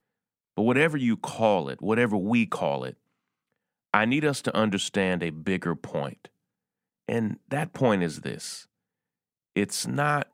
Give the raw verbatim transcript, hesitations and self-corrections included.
But whatever you call it, whatever we call it, I need us to understand a bigger point. And that point is this. It's not